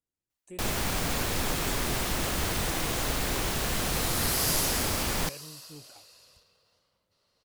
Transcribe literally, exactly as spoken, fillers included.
zero local.